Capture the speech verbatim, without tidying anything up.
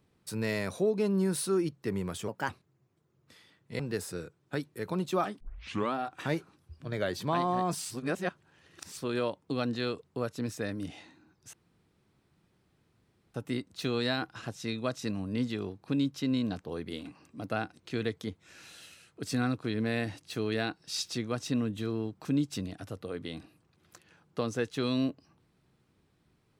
ですね。方言ニュース行ってみましょうか。えんです。はい、えー、こんにちは。はい、はい、お願いします。はいはい、そうようがんじゅううわちみせみさて昼夜はちがつのにじゅうくにちになといびん、また旧暦うちなのく夢昼夜しちがつのじゅうくにちにあたといびんとんせちゅん